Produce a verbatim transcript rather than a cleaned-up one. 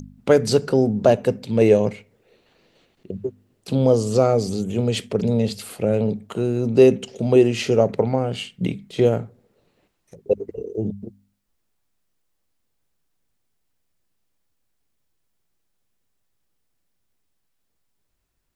pedes aquele bucket maior, de umas asas e umas perninhas de frango que dê de comer e chorar por mais, digo-te já.